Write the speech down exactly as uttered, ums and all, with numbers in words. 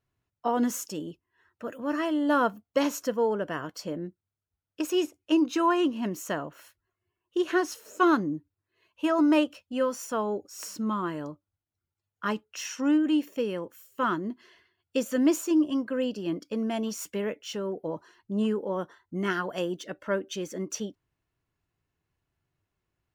honesty, but what I love best of all about him is he's enjoying himself. He has fun. He'll make your soul smile. I truly feel fun is the missing ingredient in many spiritual or new or now age approaches and teachings.